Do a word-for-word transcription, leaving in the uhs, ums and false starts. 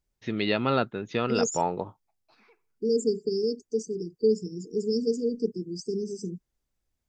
Si me llama la atención, la Los, pongo. los efectos y las cosas. Es necesario que te gusten esos efectos.